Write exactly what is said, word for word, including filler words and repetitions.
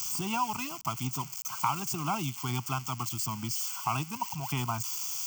Si es aburrido, papito, abre el celular y juegue Planta versus Zombies. Ahora hay temas como que más